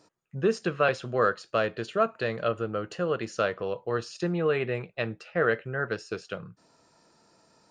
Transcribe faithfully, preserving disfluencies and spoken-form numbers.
This device works by disrupting of the motility cycle or stimulating enteric nervous system.